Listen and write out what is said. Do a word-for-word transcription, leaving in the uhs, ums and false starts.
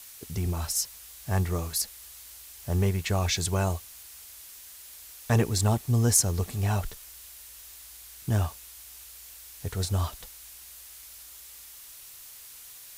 Dimas, and Rose, and maybe Josh as well. And it was not Melissa looking out. No, it was not.